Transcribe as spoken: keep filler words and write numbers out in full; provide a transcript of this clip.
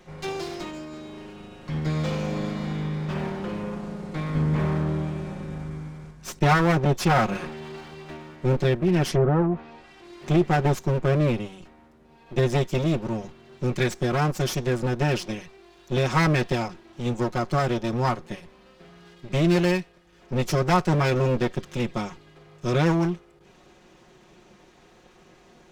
Steaua de ceară. Între bine și rău, clipa descumpănirii, dezechilibru între speranță și deznădejde, lehametea invocatoare de moarte. Binele, niciodată mai lung decât clipa, răul,